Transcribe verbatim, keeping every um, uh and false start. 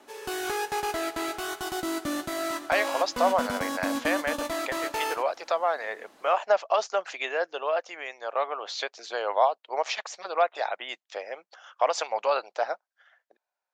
أيوه خلاص طبعًا أنا أنا فاهم اللي أنت بتتكلم فيه دلوقتي طبعًا آآ ما إحنا ف أصلًا في جدال دلوقتي بإن الراجل والست زي بعض، وما فيش حاجة اسمها دلوقتي عبيد فاهم، خلاص الموضوع ده انتهى.